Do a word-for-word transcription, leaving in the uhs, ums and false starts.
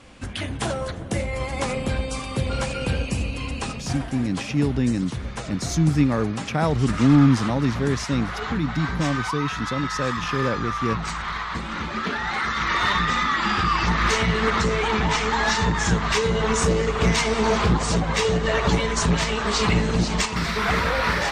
Seeking and shielding and, and soothing our childhood wounds and all these various things. It's a pretty deep conversation, so I'm excited to share that with you. So good, we said again, so good that I can't explain what you do.